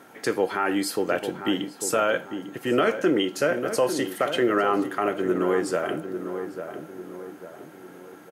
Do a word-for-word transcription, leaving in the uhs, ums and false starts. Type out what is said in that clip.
or how useful that would be. So if you note the meter, it's obviously fluttering around kind of in the noise zone.